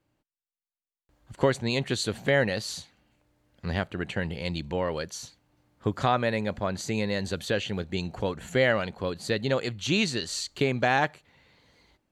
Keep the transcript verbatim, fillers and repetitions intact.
Of course, in the interest of fairness, and I have to return to Andy Borowitz, who, commenting upon C N N's obsession with being, quote, fair, unquote, said, you know, if Jesus came back